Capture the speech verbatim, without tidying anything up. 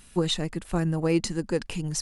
Wish I could find the way to the good king's